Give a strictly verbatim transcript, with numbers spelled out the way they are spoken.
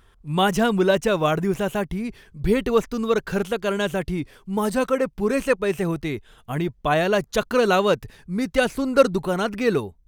माझ्या मुलाच्या वाढदिवसासाठी भेटवस्तूंवर खर्च करण्यासाठी माझ्याकडे पुरेसे पैसे होते आणि पायाला चक्र लावत मी त्या सुंदर दुकानात गेलो.